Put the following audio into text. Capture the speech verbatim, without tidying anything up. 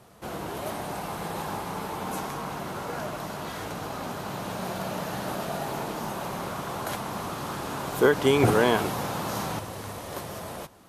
Thirteen grand.